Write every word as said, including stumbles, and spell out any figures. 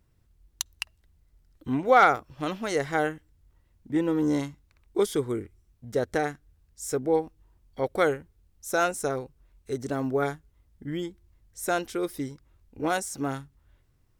Mboa a hɔn ho yɛ har binom nye osohor, gyata, sebɔ, ɔkɔr, sansaw, egyinambowa, wi, santrofin, nwansema.